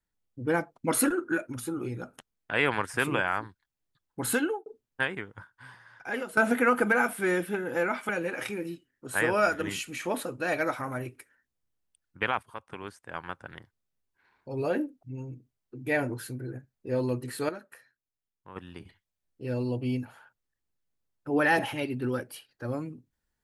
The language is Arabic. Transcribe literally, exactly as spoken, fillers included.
وبيلعب مارسيلو، لا مارسيلو ايه، لا. ايوه مارسيلو مارسيلو. يا عم. مارسيلو. ايوه. ايوه، بس انا فاكر ان هو كان بيلعب في, في راح في اللي هي الاخيره دي، بس ايوه في هو ده مدريد. مش مش وسط ده يا جدع، حرام عليك. بيلعب في خط الوسط عامة يعني. والله مم. جامد اقسم بالله. يلا اديك سؤالك. قول لي. يلا بينا. هو لاعب حالي دلوقتي، تمام.